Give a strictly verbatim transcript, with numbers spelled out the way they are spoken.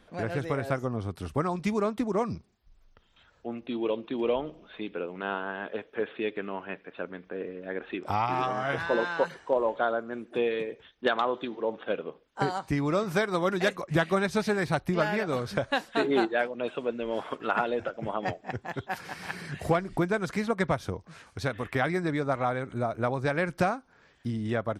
Gracias Buenos por días. estar con nosotros. Bueno, un tiburón, tiburón. Un tiburón, tiburón, sí, pero de una especie que no es especialmente agresiva. Ah, es colo- colocadamente llamado tiburón cerdo. Ah. Tiburón cerdo, bueno, ya, ya con eso se desactiva claro. el miedo. O sea. Sí, ya con eso vendemos las aletas como jamón. Juan, cuéntanos, ¿qué es lo que pasó? O sea, porque alguien debió dar la, la, la voz de alerta y a, par-